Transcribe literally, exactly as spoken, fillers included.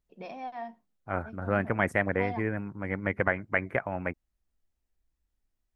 để Ờ để mà thường cho mày xem cái đấy thấy chứ, là mấy cái mấy cái bánh bánh kẹo mà mày